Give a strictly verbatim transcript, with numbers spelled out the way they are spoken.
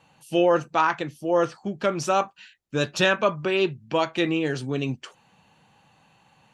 forth, back and forth. Who comes up? The Tampa Bay Buccaneers winning